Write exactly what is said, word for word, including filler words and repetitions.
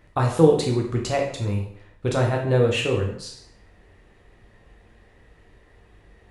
I thought he would protect me, but I had no assurance.